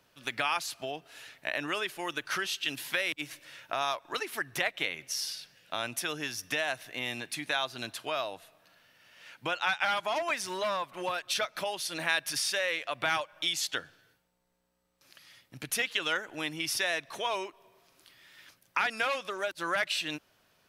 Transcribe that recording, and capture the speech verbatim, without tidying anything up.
the gospel and really for the Christian faith, uh, really for decades uh, until his death in two thousand twelve. But I, I've always loved what Chuck Colson had to say about Easter. In particular, when he said, quote, "I know the resurrection